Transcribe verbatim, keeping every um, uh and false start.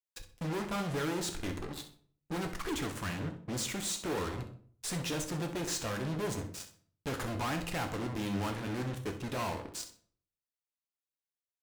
He worked on various papers when a printer friend, Mister Story, suggested that they start in business, their combined capital being one hundred fifty dollars.